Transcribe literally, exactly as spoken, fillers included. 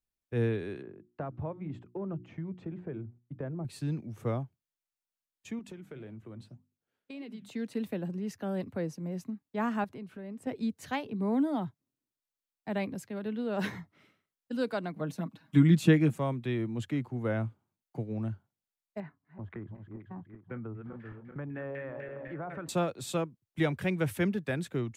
Øh, der er påvist under tyve tilfælde i Danmark siden uge fyrre. tyve tilfælde af influenza. En af de tyve tilfælde har lige skrevet ind på sms'en. Jeg har haft influenza i tre måneder. Er der en, der skriver? Det lyder, det lyder godt nok voldsomt. Bliv lige tjekket for, om det måske kunne være corona. Ja. Måske, måske, måske. Hvem ved det? Hvem ved det? Men øh, i hvert fald så, så bliver omkring hver femte dansker jo